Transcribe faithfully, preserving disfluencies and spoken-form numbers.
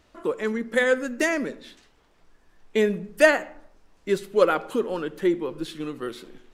and repair the damage. And that is what I put on the table of this university.